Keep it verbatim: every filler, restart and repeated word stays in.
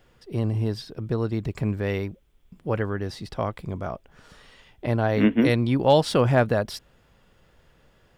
in his ability to convey whatever it is he's talking about. And I mm-hmm. and you also have that